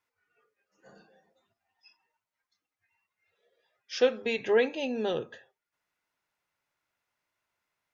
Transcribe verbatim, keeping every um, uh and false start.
Should be drinking milk.